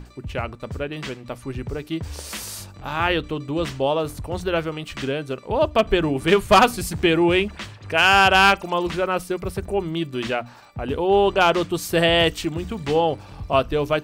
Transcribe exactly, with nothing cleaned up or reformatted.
O Thiago tá por ali, a gente vai tentar fugir por aqui. Ah, eu tô duas bolas consideravelmente grandes. Opa, peru, veio fácil esse peru, hein? Caraca, o maluco já nasceu pra ser comido já. Ali, ô, garoto sete, muito bom. Ó, Theo vai